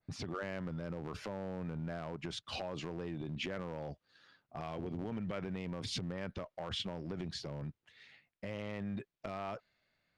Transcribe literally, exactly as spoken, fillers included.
Instagram and then over phone and now just cause related in general uh, with a woman by the name of Samantha Arsenal Livingstone. And uh,